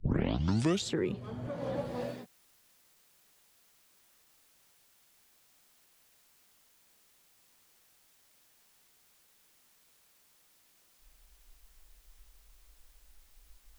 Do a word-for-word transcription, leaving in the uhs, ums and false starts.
Anniversary.